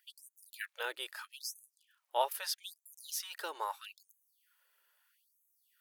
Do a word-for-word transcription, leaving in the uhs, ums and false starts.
घटना की खबर से ऑफिस में किसी का माहौल